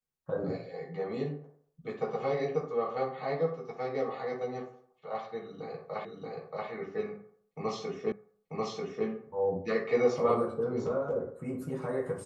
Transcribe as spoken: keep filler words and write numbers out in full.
حلو. آه، جميل. بتتفاجأ، انت بتبقى فاهم حاجة، بتتفاجأ بحاجة تانية في في آخر ال... في آخر ال... في آخر الفيلم، في نص الفيلم، في نص الفيلم. هو ده كده اسمها اقول لك بلوت تاني تويست. بقى، في في حاجه كانت